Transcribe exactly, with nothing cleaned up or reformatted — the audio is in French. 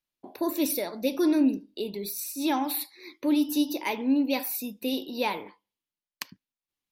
Professeur d'économie et de sciences politiques à l'université Yale.